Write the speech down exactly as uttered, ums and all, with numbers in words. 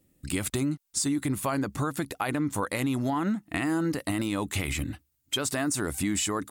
Gifting? So you can find the perfect item for anyone and any occasion. Just answer a few short